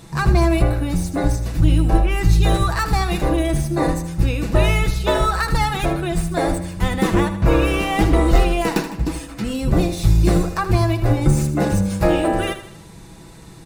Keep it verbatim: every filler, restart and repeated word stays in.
A Merry Christmas, we wish you a Merry Christmas. We wish you a Merry Christmas and a Happy New Year. We wish you a Merry Christmas.